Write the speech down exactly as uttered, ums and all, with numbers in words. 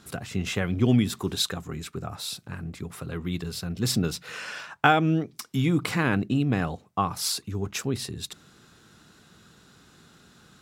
actually in sharing your musical discoveries with us and your fellow readers and listeners. Um, you can email us your choices.